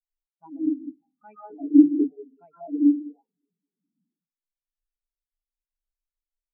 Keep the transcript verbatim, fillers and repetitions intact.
kaikki kaikki